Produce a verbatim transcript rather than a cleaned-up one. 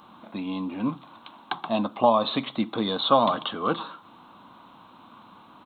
the engine and apply sixty P S I to it,